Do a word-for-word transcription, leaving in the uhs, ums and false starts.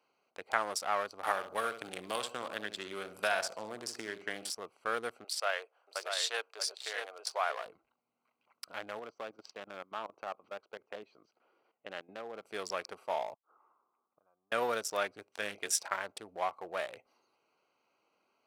The countless hours of hard work and the emotional energy you invest only to see your dreams slip further from sight, like a ship disappearing in the twilight. I know what it's like to stand on a mountaintop of expectations, and I know what it feels like to fall. And I know what it's like to think it's time to walk away.